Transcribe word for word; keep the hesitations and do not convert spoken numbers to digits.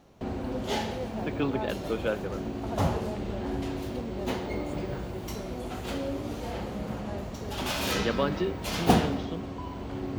Sıkıldık yani koşarken. Yabancı dinliyor musun?